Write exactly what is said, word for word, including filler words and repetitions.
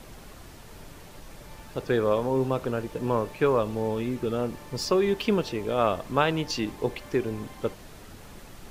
例えばもう上手くなりたい、まあ今日はもういいかな、そういう気持ちが毎日起きてるんだ